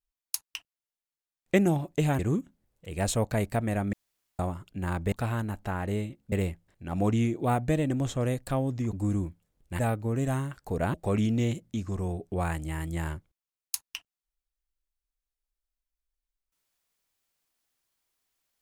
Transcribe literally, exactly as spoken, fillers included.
ĩno ĩhana ĩgacoka ĩkamera na mbere kahana tarĩ mbere na mũri wa mbere nĩ mũcore kaũthiũ nguru na ndangũrĩra kũra kori-inĩ igũrũ wa nyanya.